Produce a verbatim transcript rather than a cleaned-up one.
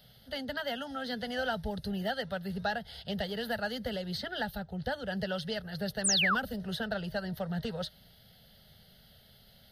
Treintena de alumnos ya han tenido la oportunidad de participar en talleres de radio y televisión en la facultad durante los viernes de este mes de marzo. Incluso han realizado informativos.